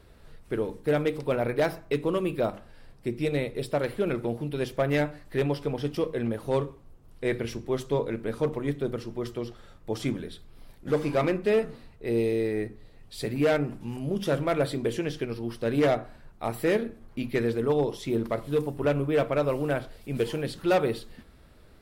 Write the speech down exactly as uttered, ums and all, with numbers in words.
Pero créanme que con la realidad económica que tiene esta región, el conjunto de España, creemos que hemos hecho el mejor eh, presupuesto, el mejor proyecto de presupuestos posibles. Lógicamente, eh, serían muchas más las inversiones que nos gustaría hacer y que, desde luego, si el Partido Popular no hubiera parado algunas inversiones claves